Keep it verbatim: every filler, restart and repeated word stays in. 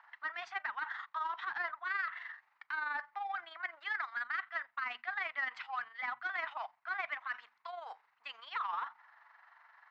มันไม่ใช่แบบว่าอ๋อเผอิญว่าเอ่อตู้นี้มันยื่นออกมามากเกินไปก็เลยเดินชนแล้วก็เลยหกก็เลยเป็นความผิดตู้อย่างนี้หรอ